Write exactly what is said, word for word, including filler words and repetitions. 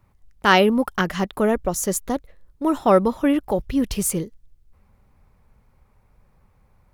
তাইৰ মোক আঘাত কৰাৰ প্ৰচেষ্টাত মোৰ সৰ্বশৰীৰ কঁপি উঠিছিল।